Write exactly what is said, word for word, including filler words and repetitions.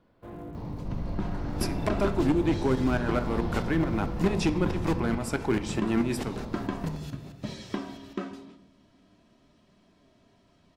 Pa tako ljudi kojima je leva ruka primarna neće imati problema sa korišćenjem istoga.